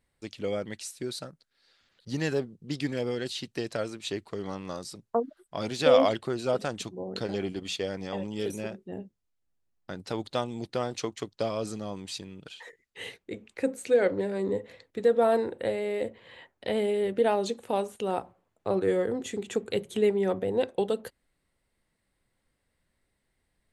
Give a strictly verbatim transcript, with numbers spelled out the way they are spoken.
da kilo vermek istiyorsan yine de bir güne böyle cheat day tarzı bir şey koyman lazım. Ama Ayrıca şey alkol zaten çok bu arada. kalorili bir şey yani onun Evet, yerine kesinlikle. hani tavuktan muhtemelen çok çok daha azını almışsındır. E, Katılıyorum yani. Bir de ben e, e, birazcık fazla alıyorum. Çünkü çok etkilemiyor beni. O da